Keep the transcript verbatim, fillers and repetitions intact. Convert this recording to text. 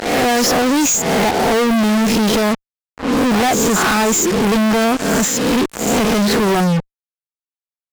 There's always that old man teacher who lets his eyes linger a split second too long.